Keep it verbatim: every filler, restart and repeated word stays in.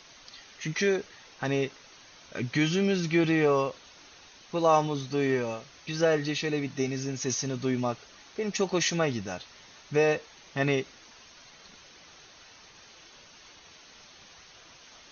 Çünkü hani gözümüz görüyor, kulağımız duyuyor. Güzelce şöyle bir denizin sesini duymak benim çok hoşuma gider. Ve hani